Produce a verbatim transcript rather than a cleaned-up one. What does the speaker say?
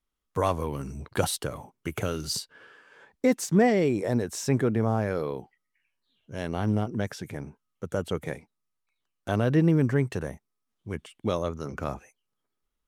bravo and gusto because it's May and it's Cinco de Mayo and I'm not Mexican, but that's okay. And I didn't even drink today, which, well, other than coffee.